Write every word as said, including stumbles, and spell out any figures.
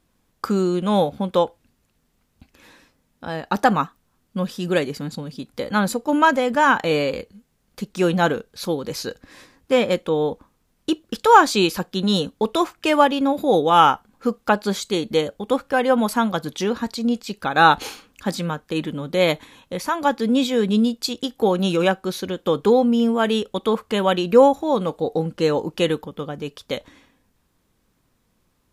くの、ほんと、えー、頭の日ぐらいですよね、その日って。なのでそこまでが、えー、適用になるそうです。で、えっと、一足先に音更け割の方は復活していて、音更け割はもうさんがつじゅうはちにちから始まっているので、さんがつにじゅうににち以降に予約すると、道民割、音更け割、両方のこう恩恵を受けることができて、